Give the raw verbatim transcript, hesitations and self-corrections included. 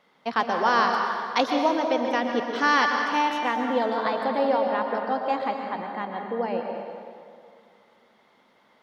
ใช่ค่ะแต่ว่าไอซ์คิดว่ามันเป็นการผิดพลาดแค่ครั้งเดียวแล้วไอซ์ก็ได้ยอมรับแล้วก็แก้ไขสถานการณ์นั้นด้วย